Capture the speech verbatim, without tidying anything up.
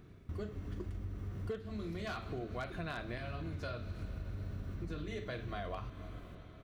ก็ก็ถ้ามึงไม่อยากผูกวัดขนาดเนี้ยแล้วมึงจะมึงจะรีบไปทำไมวะ